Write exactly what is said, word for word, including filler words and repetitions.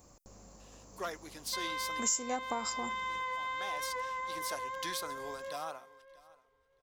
Василя пахло.